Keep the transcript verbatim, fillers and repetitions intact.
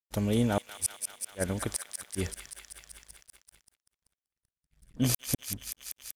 تمرين او يعني ممكن تفكر فيها.